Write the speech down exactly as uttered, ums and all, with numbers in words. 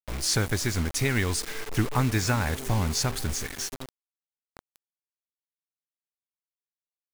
surfaces and materials through undesired foreign substances.